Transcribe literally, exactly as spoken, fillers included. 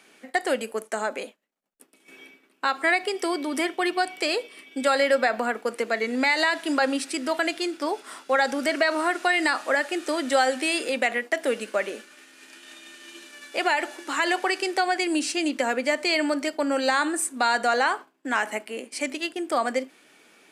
তৈরি করতে হবে। আপনারা কিন্তু দুধের পরিবর্তে জলেরও ব্যবহার করতে পারেন। মেলা কিংবা মিষ্টির দোকানে কিন্তু ওরা দুধের ব্যবহার করে না, ওরা কিন্তু জল দিয়েই এই ব্যাটারটা তৈরি করে। এবার খুব ভালো করে কিন্তু আমাদের মিশিয়ে নিতে হবে যাতে এর মধ্যে কোনো লাম্পস বা দলা না থাকে, সেদিকে কিন্তু আমাদের